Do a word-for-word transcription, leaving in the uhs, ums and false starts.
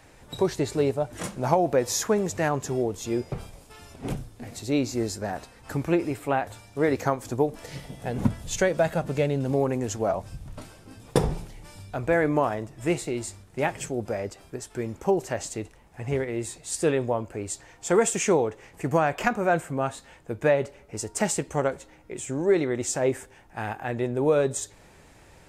Push this lever and the whole bed swings down towards you. It's as easy as that. Completely flat, really comfortable, and straight back up again in the morning as well. And bear in mind, this is the actual bed that's been pull tested, and here it is, still in one piece. So rest assured, if you buy a camper van from us, the bed is a tested product, it's really, really safe, uh, and in the words